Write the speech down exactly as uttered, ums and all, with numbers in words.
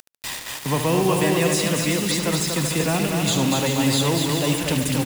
Vaovao avy any Antsirabe no sy taratsika ny fiarahana izao maraina izao na efatra amin'ny